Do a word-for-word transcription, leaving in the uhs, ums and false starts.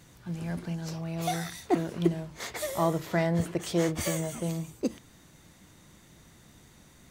On the airplane on the way over, the, you know, all the friends, the kids and the thing.